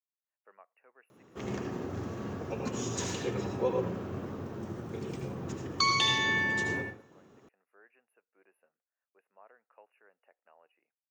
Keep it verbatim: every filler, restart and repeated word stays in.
from October sixteenth. The convergence of Buddhism with modern culture and technology.